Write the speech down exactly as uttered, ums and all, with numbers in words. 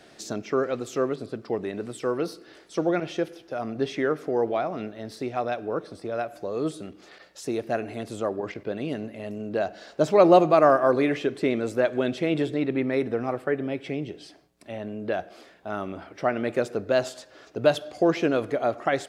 center of the service instead of toward the end of the service. So we're going to shift um, this year for a while and, and see how that works and see how that flows and see if that enhances our worship any. And, and uh, that's what I love about our, our leadership team, is that when changes need to be made, they're not afraid to make changes. And uh, um, trying to make us the best, the best portion of, of Christ's